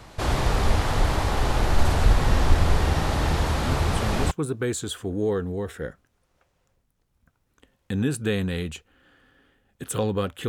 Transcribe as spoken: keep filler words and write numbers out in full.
So this was the basis for war and warfare. In this day and age, it's all about killing.